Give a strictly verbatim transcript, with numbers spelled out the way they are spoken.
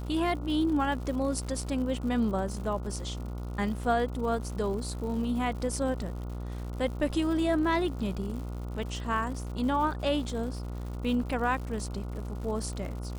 He had been one of the most distinguished members of the opposition, and felt towards those whom he had deserted that peculiar malignity which has, in all ages, been characteristic of apostates.